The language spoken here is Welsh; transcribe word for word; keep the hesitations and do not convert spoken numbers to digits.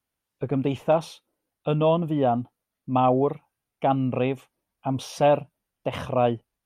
Y gymdeithas, yno yn fuan, mawr, ganrif, amser, dechrau.